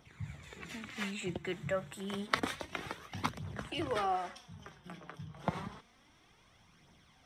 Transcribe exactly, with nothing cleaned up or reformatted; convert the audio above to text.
He's a good doggy. You are.